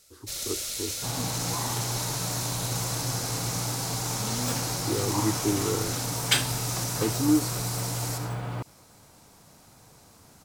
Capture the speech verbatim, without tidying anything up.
Flugzeugspruch. Ja, wie geht's denn? Also zumindest